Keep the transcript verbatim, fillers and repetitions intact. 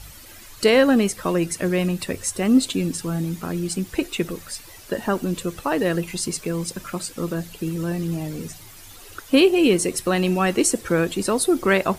Dale and his colleagues are aiming to extend students' learning by using picture books that help them to apply their literacy skills across other key learning areas. Here he is explaining why this approach is also a great opportunity